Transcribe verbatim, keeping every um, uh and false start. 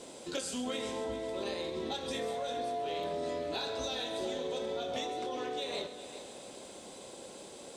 Cause we play a different thing, not like you, but a bit more gay.